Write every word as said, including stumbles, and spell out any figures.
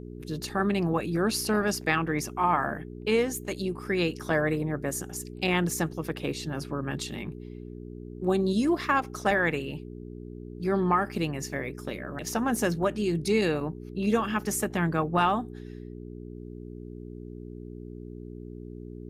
determining what your service boundaries are is that you create clarity in your business and simplification, as we're mentioning. When you have clarity, your marketing is very clear. If someone says, what do you do? You don't have to sit there and go, well,